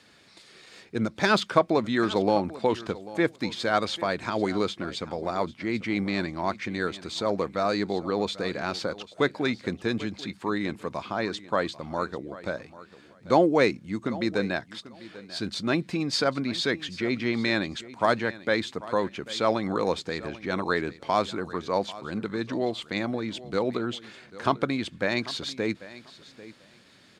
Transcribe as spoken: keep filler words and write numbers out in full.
In the past couple of years alone, close to fifty satisfied Howie listeners have allowed J J Manning auctioneers to sell their valuable real estate assets quickly, contingency-free, and for the highest price the market will pay. Don't wait, you can be the next. Since nineteen seventy-six, J J Manning's project-based approach of selling real estate has generated positive results for individuals, families, builders, companies, banks, estate